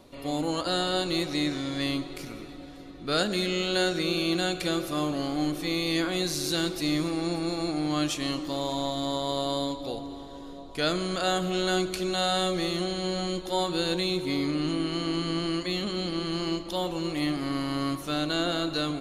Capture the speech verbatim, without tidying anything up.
القرآن ذي الذكر بل الذين كفروا في عزة وشقاق كم أهلكنا من قبلهم من قرن فنادوا